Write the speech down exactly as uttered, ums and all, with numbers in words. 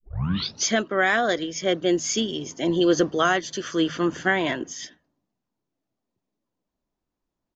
Temporalities had been seized and he was obliged to flee from France.